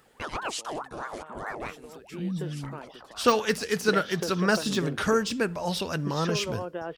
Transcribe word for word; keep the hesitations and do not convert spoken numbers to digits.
So it's it's a it's a message of encouragement, but also admonishment.